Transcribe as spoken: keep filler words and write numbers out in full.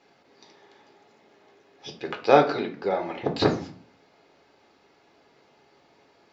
спектакль гамлет